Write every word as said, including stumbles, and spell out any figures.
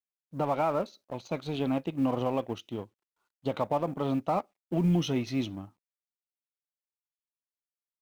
De vegades, el sexe genètic no resol la qüestió, ja que poden presentar un mosaïcisme.